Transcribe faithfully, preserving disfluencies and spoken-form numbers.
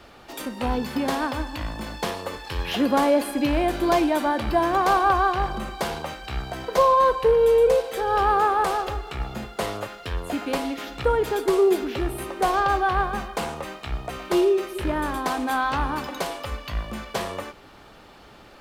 Твоя живая светлая вода, вот и река, теперь лишь только глубже стала, и вся она